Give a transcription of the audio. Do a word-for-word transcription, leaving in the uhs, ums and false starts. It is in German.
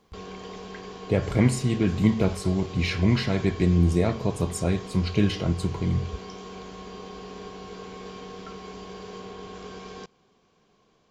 Der Bremshebel dient dazu, die Schwungscheibe binnen sehr kurzer Zeit zum Stillstand zu bringen.